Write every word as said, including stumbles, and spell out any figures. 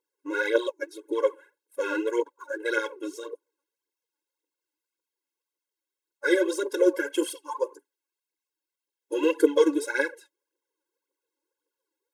ما يلا حجز كورة فنروح نلعب بالظبط. ايوه بالظبط، لو انت هتشوف صحابك. وممكن برضه ساعات